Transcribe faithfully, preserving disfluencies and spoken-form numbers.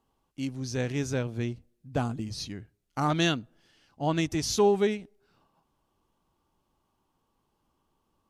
il vous est réservé dans les cieux. Amen. On a été sauvés.